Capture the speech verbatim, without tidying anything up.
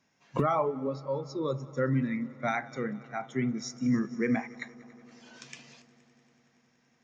Grau was also a determining factor in capturing the steamer "Rimac".